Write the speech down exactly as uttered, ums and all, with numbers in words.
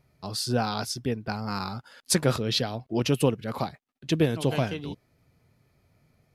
老师啊吃便当啊，这个核销我就做的比较快，就变成做快很多。